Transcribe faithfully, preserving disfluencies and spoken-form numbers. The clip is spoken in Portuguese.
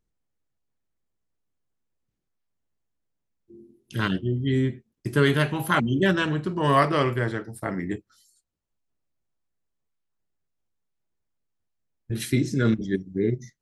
Ah, e, e também tá com família, né? Muito bom. Eu adoro viajar com família. É difícil, né, no dia de hoje.